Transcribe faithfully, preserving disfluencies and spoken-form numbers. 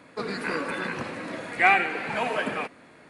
Got it. No way.